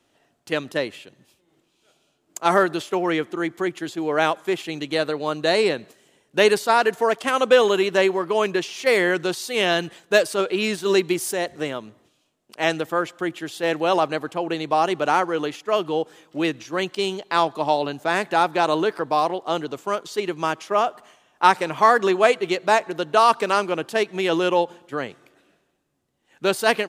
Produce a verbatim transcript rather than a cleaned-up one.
Temptation. I heard the story of three preachers who were out fishing together one day, and they decided for accountability they were going to share the sin that so easily beset them. And the first preacher said, well, I've never told anybody, but I really struggle with drinking alcohol. In fact, I've got a liquor bottle under the front seat of my truck. I can hardly wait to get back to the dock, and I'm going to take me a little drink. The second